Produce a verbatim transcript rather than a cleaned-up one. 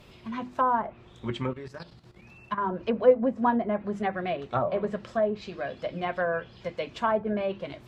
And I thought... Which movie is that? Um, it, it was one that never, was never made. Oh. It was a play she wrote that never, that they tried to make and it